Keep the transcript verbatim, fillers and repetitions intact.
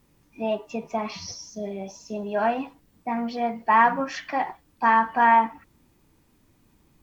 встретиться с семьей. Там живет бабушка, папа,